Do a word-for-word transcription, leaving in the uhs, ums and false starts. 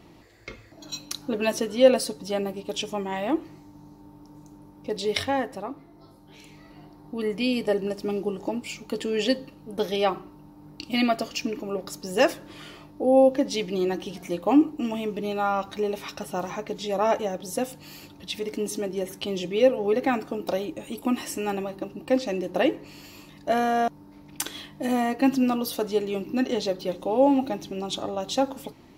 البنات هادي هي لاصوب ديالنا كي كتشوفوا معايا، كتجي خاتره ولذيذه البنات ما نقول لكمش، وكتوجد دغيا يعني ما تاخذش منكم الوقت بزاف، وكتجي بنينه كي قلت لكم. المهم بنينه قليله في حقها صراحه، كتجي رائعه بزاف، كتجي في ديك النسمه ديال الكنجبير. والا كان عندكم طري يكون حسن، انا ما كانش عندي طري. آه آه كنتمنى الوصفه ديال اليوم تنال الاعجاب ديالكم، وكنتمنى ان شاء الله تشاركوا في